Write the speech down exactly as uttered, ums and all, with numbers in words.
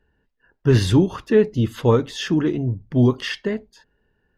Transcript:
Besuchte die Volksschule in Burgstädt.